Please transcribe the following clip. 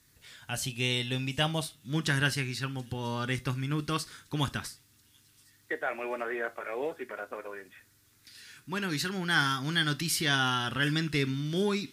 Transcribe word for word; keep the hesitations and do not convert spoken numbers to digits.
Así que lo invitamos. Muchas gracias, Guillermo, por estos minutos. ¿Cómo estás? ¿Qué tal? Muy buenos días para vos y para toda la audiencia. Bueno, Guillermo, una, una noticia realmente muy,